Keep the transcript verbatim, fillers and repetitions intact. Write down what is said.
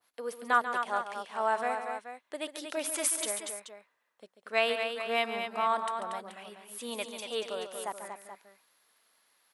It was not the Kelpie, however, but the keeper's sister, the great, grim, gaunt woman I had seen at table at supper.